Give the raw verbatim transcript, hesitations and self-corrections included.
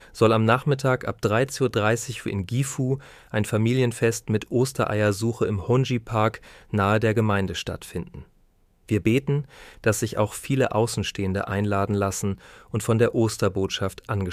soll am Nachmittag ab dreizehn Uhr dreißig in Gifu ein Familienfest mit Ostereiersuche im Honji-Park nahe der Gemeinde stattfinden. Wir beten, dass sich auch viele Außenstehende einladen lassen und von der Osterbotschaft angesprochen